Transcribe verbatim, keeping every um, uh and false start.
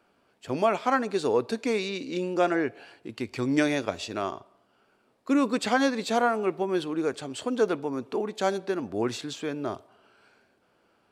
정말 하나님께서 어떻게 이 인간을 이렇게 경영해 가시나. 그리고 그 자녀들이 자라는 걸 보면서 우리가 참 손자들 보면 또 우리 자녀 때는 뭘 실수했나.